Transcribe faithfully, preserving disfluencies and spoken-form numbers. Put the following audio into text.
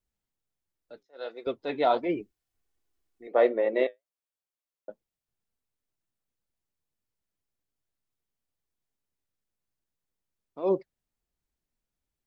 अच्छा, रवि गुप्ता की आ गई। नहीं भाई, मैंने। ओ,